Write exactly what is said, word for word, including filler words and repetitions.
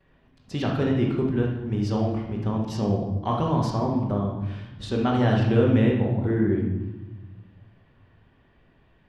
Tu sais, j'en connais des couples, là, mes oncles, mes tantes, qui sont encore ensemble dans ce mariage-là, mais bon, eux,